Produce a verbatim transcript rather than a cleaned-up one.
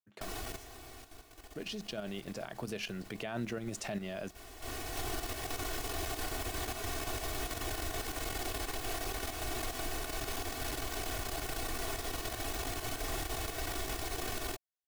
companies. Rich's journey into acquisitions began during his tenure as